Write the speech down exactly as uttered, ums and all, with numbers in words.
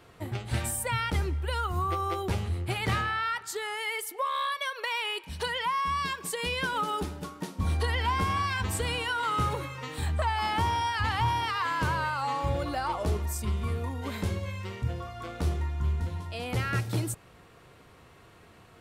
sad and blue, and I just wanna make a lamb to you, a lamb to you, oh, love to you, and I can